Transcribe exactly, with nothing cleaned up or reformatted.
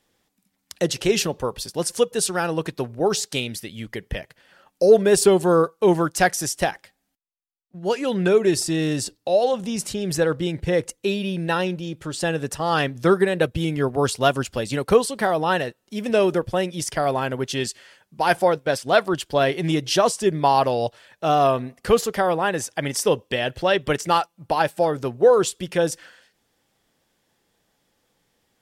educational purposes. Let's flip this around and look at the worst games that you could pick. Ole Miss over, over Texas Tech. What you'll notice is all of these teams that are being picked eighty, ninety percent of the time, they're going to end up being your worst leverage plays. You know, Coastal Carolina, even though they're playing East Carolina, which is by far the best leverage play, in the adjusted model, um, Coastal Carolina is, I mean, it's still a bad play, but it's not by far the worst because